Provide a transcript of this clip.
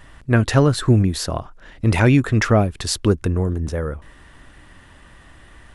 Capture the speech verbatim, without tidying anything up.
Now tell us whom you saw, and how you contrived to split the Norman's arrow.